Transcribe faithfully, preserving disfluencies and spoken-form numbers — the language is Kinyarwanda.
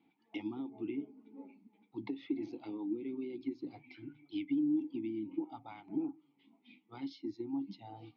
Aimable udafiriza abagore we yagize ati “Ibi ni ibintu abantu bashyizemo cyane